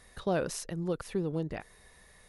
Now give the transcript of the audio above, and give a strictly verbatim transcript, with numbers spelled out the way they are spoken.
close and look through the window.